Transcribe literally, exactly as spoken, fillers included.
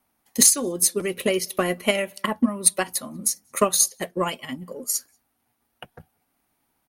The swords were replaced by a pair of admiral's batons crossed at right angles.